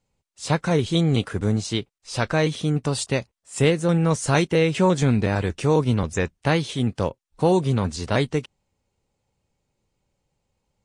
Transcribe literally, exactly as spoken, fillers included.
社会品に区分し、社会品として、生存の最低標準である教義の絶対品と、講義の時代的